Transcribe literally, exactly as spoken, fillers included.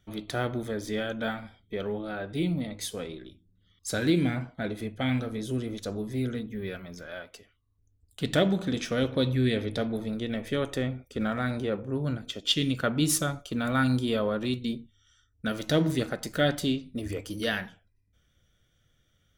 vitabu vya ziada vya lugha adhimu ya Kiswahili. Salima alivipanga vizuri vitabu vile juu ya meza yake. Kitabu kilichowekwa juu ya vitabu vingine vyote kina rangi ya bluu na cha chini kabisa kina rangi ya waridi na vitabu vya katikati ni vya kijani.